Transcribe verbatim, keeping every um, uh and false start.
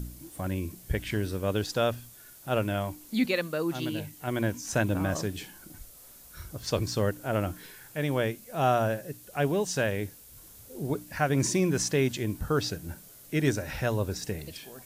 funny pictures of other stuff. I don't know. You get emoji. I'm gonna, I'm gonna send a oh. message of some sort. I don't know. Anyway, uh, I will say, w- having seen the stage in person, it is a hell of a stage.